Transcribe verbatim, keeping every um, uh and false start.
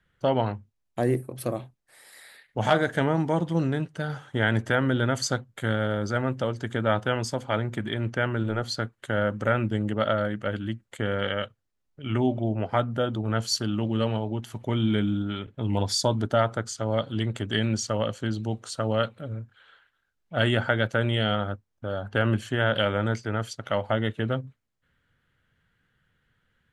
طبعا. عليك بصراحة. وحاجة كمان برضو ان انت يعني تعمل لنفسك، آه، زي ما انت قلت كده، هتعمل صفحة على لينكد ان، تعمل لنفسك براندنج بقى، يبقى ليك آه، لوجو محدد، ونفس اللوجو ده موجود في كل ال- المنصات بتاعتك، سواء لينكد ان، سواء فيسبوك، سواء آه، اي حاجة تانية هت- هتعمل فيها اعلانات لنفسك او حاجة كده.